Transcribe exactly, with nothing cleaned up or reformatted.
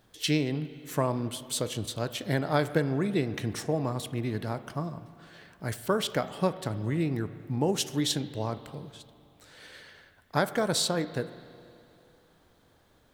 Gene from such and such, and I've been reading control mouse media dot com. I first got hooked on reading your most recent blog post. I've got a site that